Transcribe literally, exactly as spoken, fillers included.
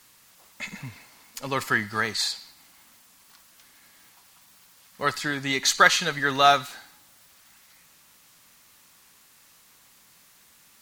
Lord, for your grace. Lord, through the expression of your love,